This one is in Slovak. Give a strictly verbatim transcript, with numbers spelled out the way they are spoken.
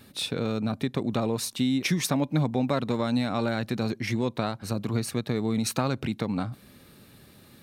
na tieto udalosti, či už samotného bombardovania, ale aj teda života za druhej svetovej vojny stále prítomná?